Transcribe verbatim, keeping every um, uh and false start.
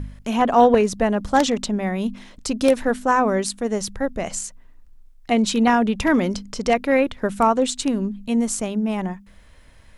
It had always been a pleasure to Mary to give her flowers for this purpose, and she now determined to decorate her father's tomb in the same manner.